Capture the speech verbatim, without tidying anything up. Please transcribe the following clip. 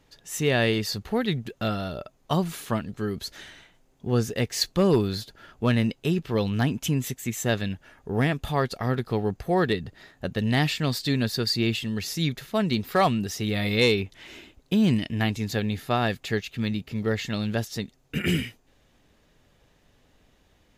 C I A-supported uh, of-front groups was exposed when in April nineteen sixty-seven, Rampart's article reported that the National Student Association received funding from the C I A. In nineteen seventy-five, Church Committee Congressional Investi-